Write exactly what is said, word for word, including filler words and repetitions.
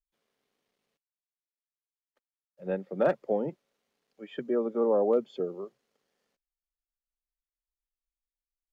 And then from that point, we should be able to go to our web server.